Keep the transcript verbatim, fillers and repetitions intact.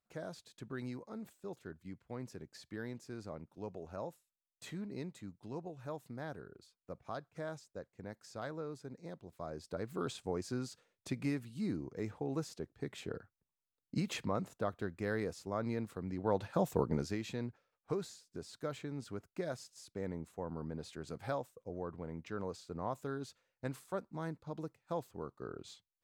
podcast to bring you unfiltered viewpoints and experiences on global health, tune into Global Health Matters, the podcast that connects silos and amplifies diverse voices to give you a holistic picture. Each month, Doctor Gary Aslanyan from the World Health Organization hosts discussions with guests spanning former ministers of health, award-winning journalists and authors, and frontline public health workers.